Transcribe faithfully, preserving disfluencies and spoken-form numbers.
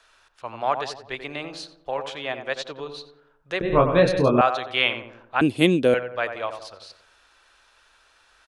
From modest beginnings, poultry and vegetables, they progressed to a larger game unhindered by the officers.